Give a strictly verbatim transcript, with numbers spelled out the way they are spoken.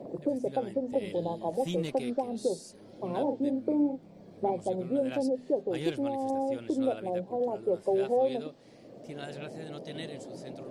Chung cái tầm trung cùng của nó có một cái không gian kiểu khá là riêng tư và dành riêng cho những kiểu tổ chức sinh nhật này hay là kiểu cầu hôn này.